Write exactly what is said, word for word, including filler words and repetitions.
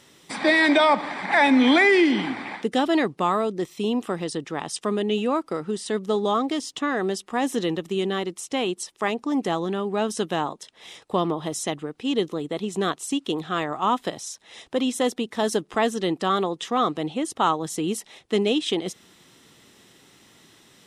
Stand up and lead. The governor borrowed the theme for his address from a New Yorker who served the longest term as president of the United States, Franklin Delano Roosevelt. Cuomo has said repeatedly that he's not seeking higher office. But he says because of President Donald Trump and his policies, the nation is